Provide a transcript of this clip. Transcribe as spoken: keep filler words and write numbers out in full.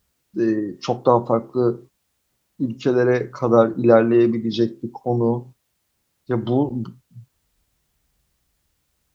Eee, çok daha farklı ülkelere kadar ilerleyebilecek bir konu. Ya, bu